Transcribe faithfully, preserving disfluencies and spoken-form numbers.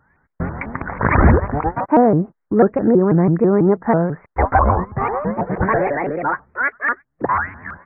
Hey, look at me when I'm doing a pose.